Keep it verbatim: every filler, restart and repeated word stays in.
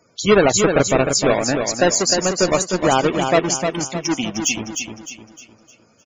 Chi nella sua preparazione spesso si metteva a studiare i vari statuti giuridici.